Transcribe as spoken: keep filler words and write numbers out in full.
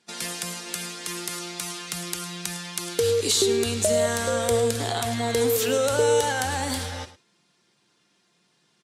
You shoot me down, I'm on the floor.